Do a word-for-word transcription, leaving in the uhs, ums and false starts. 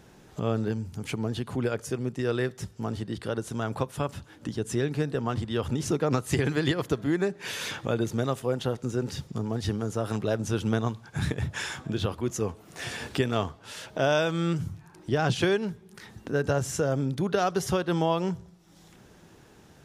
Und ähm, habe schon manche coole Aktionen mit dir erlebt, manche, die ich gerade jetzt in meinem Kopf habe, die ich erzählen könnte, manche, die ich auch nicht so gerne erzählen will hier auf der Bühne, weil das Männerfreundschaften sind und manche Sachen bleiben zwischen Männern und das ist auch gut so. Genau. Ähm, ja, schön, dass ähm, du da bist heute Morgen.